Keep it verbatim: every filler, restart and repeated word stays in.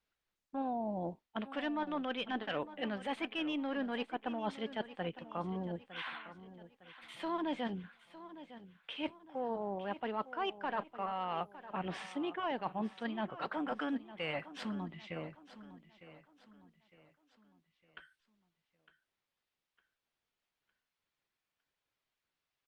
もう、あの、車の乗り、なんだろう、あの、座席に乗る乗り方も忘れちゃったりとか、もう、そうなんじゃん。結構、やっぱり若いからか、あの、進み具合が本当になんかガクンガクンって、そうなんですよ。